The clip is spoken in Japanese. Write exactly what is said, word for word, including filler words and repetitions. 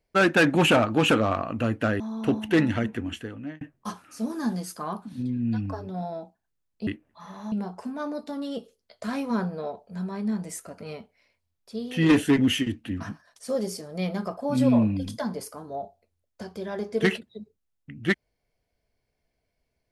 大体ご社、ご社が大体トップじゅうに入ってあましたよね。あ、あ、そうなんですか？うなんかあん。の、い、あー今、熊本に台湾の名前なんですかね。T、ティーエスエムシー っていう。あ、そうですよね。なんか工う場できん。たんですか？もう、建てられてるでき、途中。で